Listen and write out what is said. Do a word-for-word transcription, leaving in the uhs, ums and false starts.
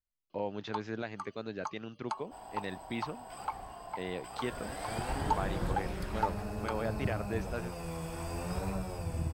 O muchas veces la gente cuando ya tiene un truco en el piso, eh, quieto, va a ir corriendo. Bueno, me voy a tirar de esta.